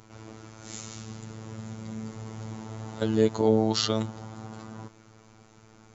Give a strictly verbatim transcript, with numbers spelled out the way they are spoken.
олег ocean